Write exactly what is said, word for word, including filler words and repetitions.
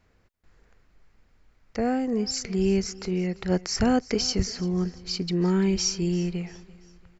тайны следствия двадцатый сезон седьмая серия